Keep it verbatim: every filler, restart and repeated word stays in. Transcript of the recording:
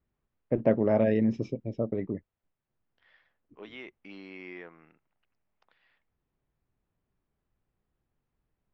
espectacular ahí en esa, esa película. Oye, y mm,